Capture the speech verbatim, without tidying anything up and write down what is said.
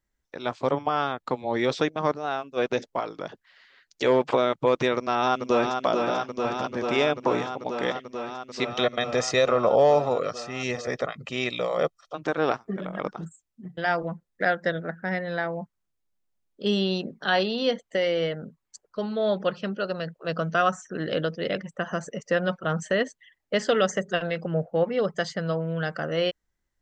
La forma como yo soy mejor nadando es de espalda. Yo puedo, puedo tirar nadando de espalda bastante tiempo y es como que simplemente cierro los ojos, así estoy tranquilo. Es bastante relajante, la verdad. El agua, claro, te relajas en el agua. Y ahí, este, como por ejemplo que me, me contabas el el otro día que estás estudiando francés, ¿eso lo haces también como hobby o estás yendo a una academia?